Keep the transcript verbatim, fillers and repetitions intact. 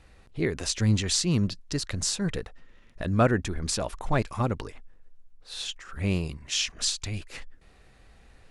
Here the stranger seemed disconcerted, and muttered to himself quite audibly, "Strange mistake."